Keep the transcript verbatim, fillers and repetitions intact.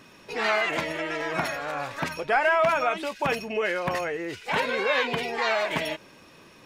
Otara wa so pon ju mo yo eh.